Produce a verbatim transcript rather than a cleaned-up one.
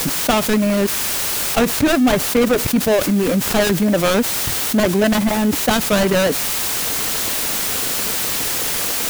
soccer news are two of my favorite people in the entire universe, Meg Linehan, soccer writer.